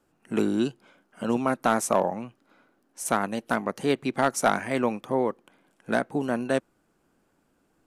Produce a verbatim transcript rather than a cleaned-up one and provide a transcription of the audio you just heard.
หรืออนุมาตราสองศาลในต่างประเทศพิพากษาให้ลงโทษและผู้นั้นได้